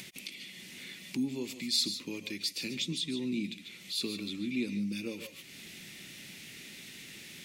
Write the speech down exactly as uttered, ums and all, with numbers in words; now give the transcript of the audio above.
Both of these support the extensions you'll need, so it is really a matter of